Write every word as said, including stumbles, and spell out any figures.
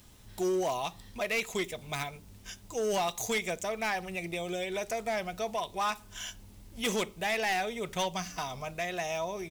กูเหรอไม่ได้คุยกับมันกูอ่ะคุยกับเจ้านายมันอย่างเดียวเลยแล้วเจ้านายมันก็บอกว่าหยุดได้แล้วหยุดโทรมาหามันได้แล้ว